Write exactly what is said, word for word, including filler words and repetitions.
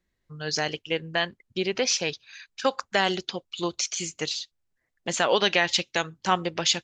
Bunun özelliklerinden biri de şey, çok derli toplu, titizdir. Mesela o da gerçekten tam bir Başak